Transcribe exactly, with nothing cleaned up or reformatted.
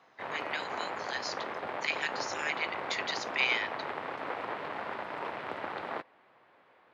and no vocalist, they had decided to disband.